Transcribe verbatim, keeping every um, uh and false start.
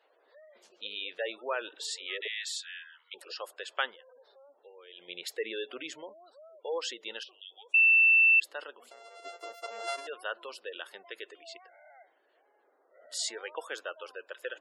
Y da igual si eres Microsoft España o el Ministerio de Turismo, o si tienes... Estás recogiendo datos de la gente que te visita. Si recoges datos de terceras